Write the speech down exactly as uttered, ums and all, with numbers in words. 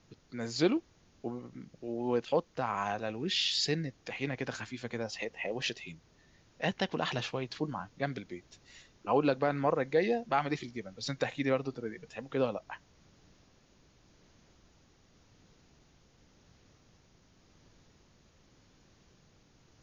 بتنزله وب- وتحط على الوش سنة طحينة كده خفيفة كده، سح- وش طحينة. هتاكل احلى شوية فول معاك جنب البيت. هقول لك بقى المرة الجاية بعمل ايه في الجبن، بس انت احكي لي برضه انت بتحبه كده ولا لا.